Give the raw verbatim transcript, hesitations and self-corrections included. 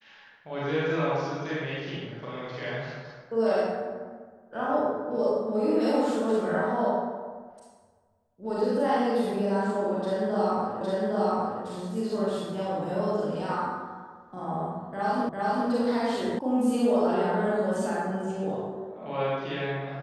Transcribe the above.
我觉得这种是最没品的朋友圈。对，然后我我又没有说什么，然后我就在那个群里跟他说，我真的我真的只是记错了时间，我没有怎么样。嗯，然后他们然后他们就开始攻击我了，两个人合起来攻击我。我的天呐，